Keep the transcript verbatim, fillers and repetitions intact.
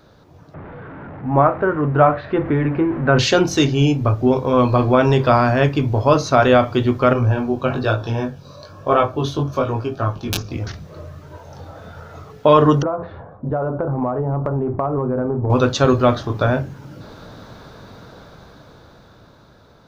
मात्र रुद्राक्ष के पेड़ के दर्शन से ही भगवान भगवान ने कहा है कि बहुत सारे आपके जो कर्म हैं वो कट जाते हैं और आपको शुभ फलों की प्राप्ति होती है। और रुद्राक्ष ज़्यादातर हमारे यहाँ पर नेपाल वगैरह में बहुत अच्छा रुद्राक्ष होता है।